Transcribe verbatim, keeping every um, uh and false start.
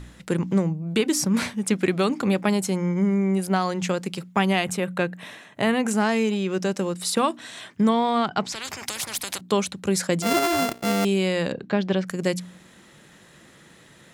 ну, бебисом, типа ребенком. Я понятия не знала ничего о таких понятиях, как anxiety и вот это вот все. Но абсолютно точно, что это то, что происходило. И каждый раз, когда